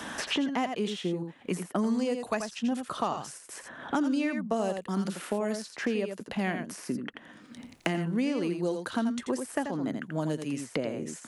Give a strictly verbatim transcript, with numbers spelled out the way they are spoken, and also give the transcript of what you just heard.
The question at issue is only a question of costs, a mere bud on the forest tree of the parent suit, and really will come to a settlement one of these days.